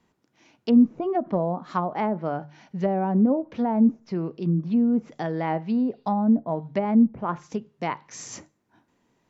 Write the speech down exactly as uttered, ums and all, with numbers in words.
In Singapore, however, there are no plans to induce a levy on or ban plastic bags.